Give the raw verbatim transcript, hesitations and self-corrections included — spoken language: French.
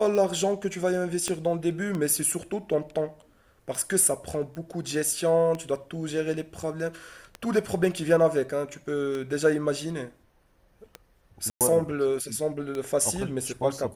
pas l'argent que tu vas y investir dans le début, mais c'est surtout ton temps. Parce que ça prend beaucoup de gestion, tu dois tout gérer les problèmes, tous les problèmes qui viennent avec, hein, tu peux déjà imaginer. Ça Ouais. semble, ça semble En fait, facile, mais je c'est pas le pense, cas.